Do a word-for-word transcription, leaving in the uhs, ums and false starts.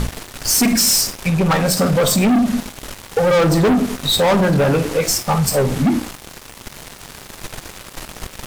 six into minus one for C M, overall zero. Solve this value, x comes out to be